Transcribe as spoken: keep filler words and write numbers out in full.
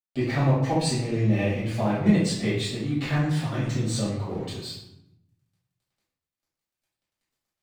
Become a proxy millionaire in five minutes pitch that you can find in some quarters.